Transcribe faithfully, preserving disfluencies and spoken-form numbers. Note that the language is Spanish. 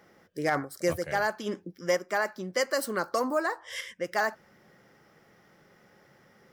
digamos, que es okay. de cada tin- de cada quinteta es una tómbola, de cada